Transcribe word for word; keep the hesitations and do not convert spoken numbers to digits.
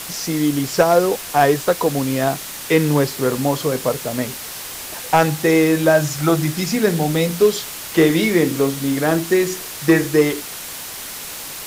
civilizado a esta comunidad en nuestro hermoso departamento. Ante las, los difíciles momentos que viven los migrantes desde